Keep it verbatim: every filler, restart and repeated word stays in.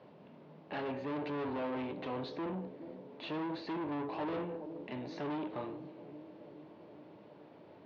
Alexandra Laurie Johnston, Joe Silver Collin, and Sunny Ang.